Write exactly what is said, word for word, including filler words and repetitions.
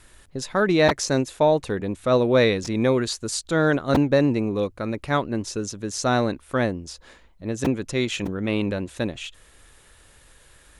His hearty accents faltered and fell away as he noticed the stern, unbending look on the countenances of his silent friends, and his invitation remained unfinished.